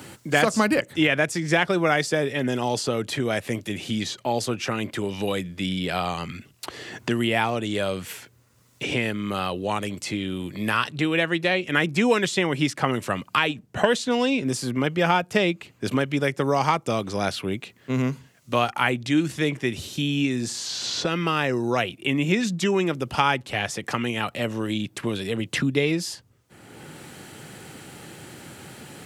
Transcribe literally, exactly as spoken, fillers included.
That's, suck my dick. Yeah, that's exactly what I said. And then also, too, I think that he's also trying to avoid the um, the reality of him uh, wanting to not do it every day. And I do understand where he's coming from. I personally, and this is might be a hot take, this might be like the raw hot dogs last week, mm-hmm. but I do think that he is semi-right. In his doing of the podcast, it coming out every, what was it, every two days?